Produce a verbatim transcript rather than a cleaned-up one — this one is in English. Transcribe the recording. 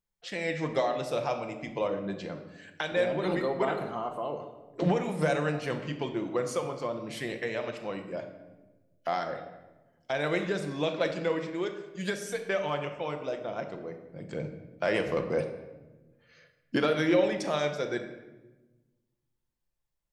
change regardless of how many people are in the gym. And then yeah, what do we go back in a half hour? What do veteran gym people do when someone's on the machine? Hey, how much more you got? All right. And then when you just look like you know what you're doing, you just sit there on your phone and be like, no, I could wait. I could. I get for a bit. You know, the only times that they